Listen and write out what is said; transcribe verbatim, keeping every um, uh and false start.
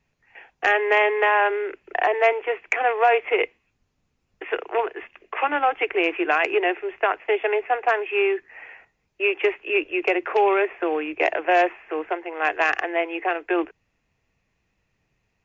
and then um, and then just kind of wrote it sort of, well, chronologically, if you like, you know, from start to finish. I mean, sometimes you you just you, you get a chorus or you get a verse or something like that, and then you kind of build